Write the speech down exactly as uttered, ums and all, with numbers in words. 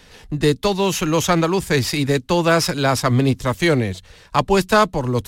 de todos los andaluces y de todas las administraciones. Apuesta por los